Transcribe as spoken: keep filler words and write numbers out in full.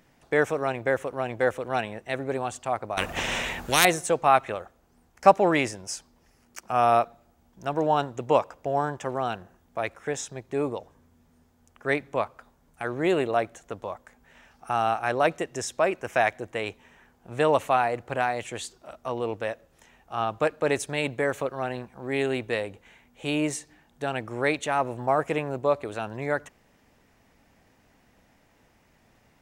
Barefoot running, barefoot running, barefoot running. Everybody wants to talk about it. Why is it so popular? A couple reasons. Uh, number one, the book, Born to Run by Chris McDougall. Great book. I really liked the book. Uh, I liked it despite the fact that they vilified podiatrists a, a little bit. Uh, but, but it's made barefoot running really big. He's done a great job of marketing the book. It was on the New York Times.